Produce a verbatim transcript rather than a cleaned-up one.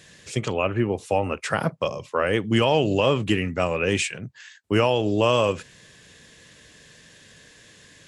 I think a lot of people fall in the trap of, right? We all love getting validation. We all love